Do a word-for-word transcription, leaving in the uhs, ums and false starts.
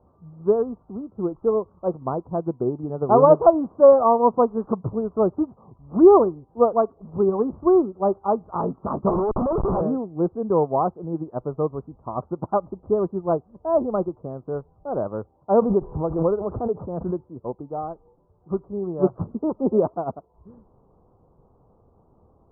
very sweet to it. So, like, Mike had the baby in another room. I like how you say it almost like you're completely like, she's really, like, really sweet. Like, I I, I don't know what to make of it. Have you listened or watched any of the episodes where she talks about the kid, where she's like, eh, he might get cancer, whatever. I hope he gets fucking, what, what kind of cancer did she hope he got? Leukemia. Leukemia.